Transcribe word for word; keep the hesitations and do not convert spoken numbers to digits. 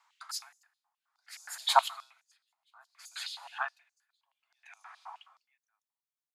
Wissenschaften, Sicherheit,